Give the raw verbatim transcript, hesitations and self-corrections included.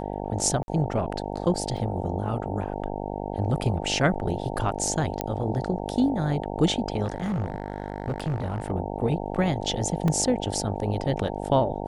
when something dropped close to him with a loud rap, and looking up sharply, he caught sight of a little keen-eyed, bushy-tailed animal, looking down from a great branch as if in search of something it had let fall.